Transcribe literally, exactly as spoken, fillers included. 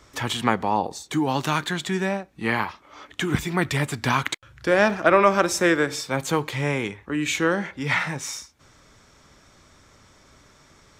touches my balls. Do all doctors do that? Yeah. Dude, I think my dad's a doctor. Dad, I don't know how to say this. That's okay. Are you sure? Yes.